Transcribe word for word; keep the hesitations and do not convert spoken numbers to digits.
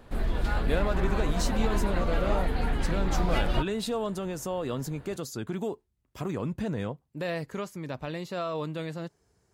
레알 마드리드가 이십이 연승을 하다가 지난 주말 발렌시아 원정에서 연승이 깨졌어요. 그리고 바로 연패네요. 네, 그렇습니다. 발렌시아 원정에서는